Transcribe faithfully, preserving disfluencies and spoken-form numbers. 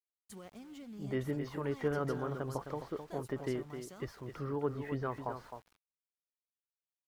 Des émissions littéraires de moindre importance ont été et sont toujours diffusées en France.